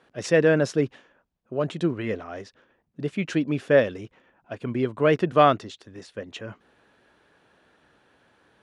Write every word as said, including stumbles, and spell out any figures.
I said earnestly, I want you to realize that if you treat me fairly, I can be of great advantage to this venture.